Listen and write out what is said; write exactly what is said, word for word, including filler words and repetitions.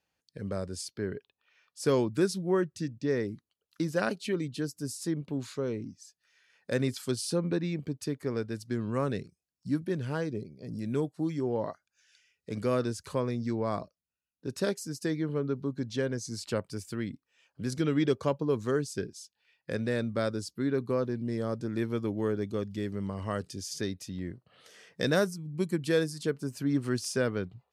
and by the Spirit. So this word today is actually just a simple phrase. And it's for somebody in particular that's been running. You've been hiding and you know who you are. And God is calling you out. The text is taken from the book of Genesis chapter three. I'm just going to read a couple of verses. And then by the Spirit of God in me, I'll deliver the word that God gave in my heart to say to you. And that's the book of Genesis chapter three, verse seven.